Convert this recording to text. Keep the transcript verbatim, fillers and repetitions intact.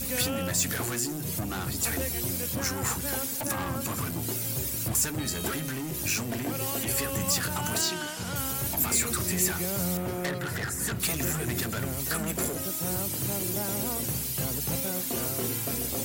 Puis mais ma super voisine, on a un rituel. On joue au foot. Enfin, pas vraiment. On s'amuse à dribbler, jongler et faire des tirs impossibles. Enfin, surtout Tessa. Elle peut faire ce qu'elle veut avec un ballon, comme les pros.